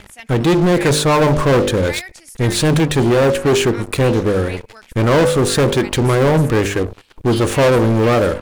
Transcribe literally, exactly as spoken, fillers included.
I did make a solemn protest and sent it to the Archbishop of Canterbury, and also sent it to my own bishop with the following letter.